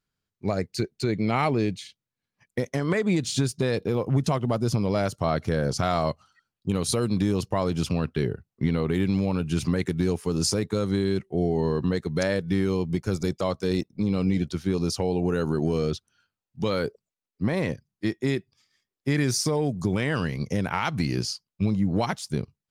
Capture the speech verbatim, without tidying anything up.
like to, to acknowledge, and, and maybe it's just that it, we talked about this on the last podcast, how, you know, certain deals probably just weren't there. You know, they didn't want to just make a deal for the sake of it or make a bad deal because they thought they, you know, needed to fill this hole or whatever it was. But man, it, it, it is so glaring and obvious when you watch them.